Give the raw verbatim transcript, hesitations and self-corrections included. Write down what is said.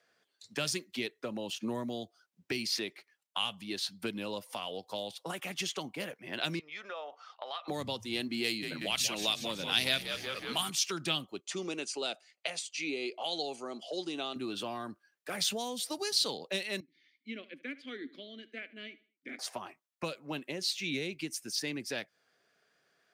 doesn't get the most normal, basic, obvious vanilla foul calls. Like, I just don't get it, man. I mean, you know a lot more about the N B A. You've been watching a lot more than I have. Yep, yep, yep. Monster dunk with two minutes left. S G A all over him, holding onto his arm. Guy swallows the whistle. And, and, you know, if that's how you're calling it that night, that's fine. But when S G A gets the same exact